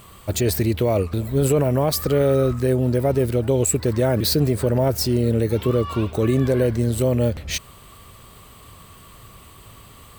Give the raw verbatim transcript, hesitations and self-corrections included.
acest ritual. În zona noastră, de undeva de vreo două sute de ani, sunt informații în legătură cu colindele din zonă.